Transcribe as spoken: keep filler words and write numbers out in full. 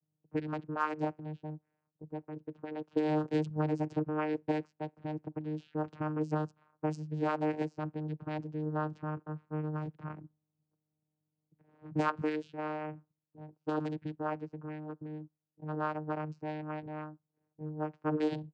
The difference between the two is what is a temporary fix that tends to produce short-term results versus the other is something you plan to do long-term or for a lifetime. I'm not pretty sure that so many people are disagreeing with me in a lot of what I'm saying right now. It worked for me.